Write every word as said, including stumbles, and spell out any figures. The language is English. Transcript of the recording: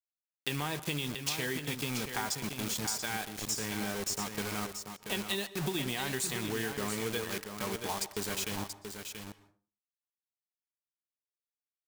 in my opinion, cherry-picking the pass completion stat and saying that it's not good enough. And, and, and believe me, I understand where you're going with it, like go with lost possession.